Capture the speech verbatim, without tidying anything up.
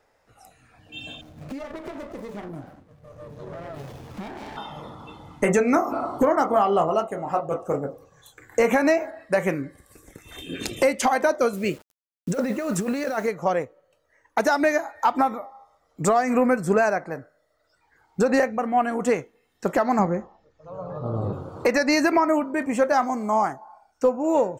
এই জন্য কোনো না কোনো আল্লাহ ওয়ালাকে মহাব্বত করবেন। এখানে দেখেন এই ছয়টা তসবিহ যদি কেউ ঝুলিয়ে রাখে ঘরে, আচ্ছা আপনি আপনার ড্রয়িং রুমের ঝুলায় রাখলেন, যদি একবার মনে উঠে তো কেমন হবে? এটা দিয়ে যে মনে উঠবে বিষয়টা এমন নয়, তবুও